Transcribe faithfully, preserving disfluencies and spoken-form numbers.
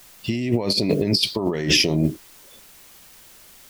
He was an inspiration